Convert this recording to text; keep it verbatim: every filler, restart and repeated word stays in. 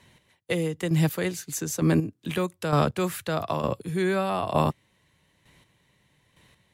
øh, den her forelskelse, som man lugter og dufter og hører og